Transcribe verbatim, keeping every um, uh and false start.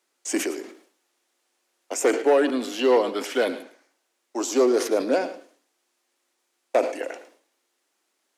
si fillim. Pastaj pari në zgjohen dhe të flenë, kur zgjohet dhe flenë ne, ta tjera.